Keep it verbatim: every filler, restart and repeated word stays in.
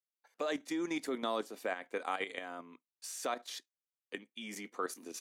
But I do need to acknowledge the fact that I am such an easy person to